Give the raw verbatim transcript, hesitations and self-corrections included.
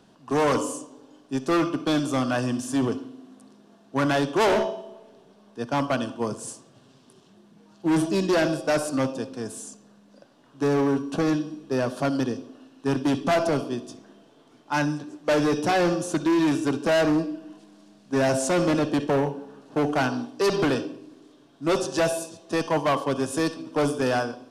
grows. It all depends on ahimsiwe. When I go, the company goes. With Indians, that's not the case. They will train their family. They'll be part of it. And by the time Sudhir is retiring, there are so many people who can ably not just take over for the sake because they are